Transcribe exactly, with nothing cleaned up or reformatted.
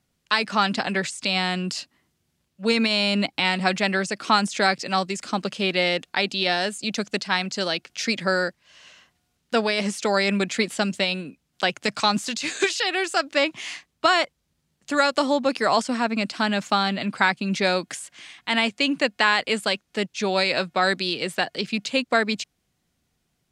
icon to understand women and how gender is a construct and all these complicated ideas. You took the time to, like, treat her the way a historian would treat something like the Constitution or something. But throughout the whole book, you're also having a ton of fun and cracking jokes. And I think that that is, like, the joy of Barbie, is that if you take Barbie